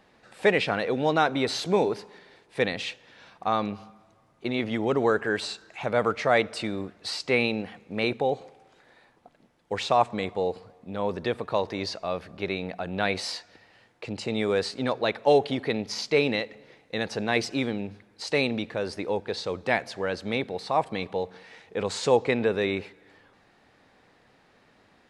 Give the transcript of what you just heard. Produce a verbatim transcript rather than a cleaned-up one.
finish on it. It will not be a smooth finish. Um, any of you woodworkers have ever tried to stain maple or soft maple know the difficulties of getting a nice, continuous, you know, like oak, you can stain it and it's a nice even stain because the oak is so dense, whereas maple, soft maple, it'll soak into the